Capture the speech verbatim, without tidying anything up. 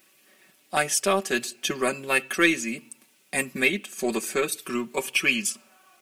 I started to run like crazy and made for the first group of trees.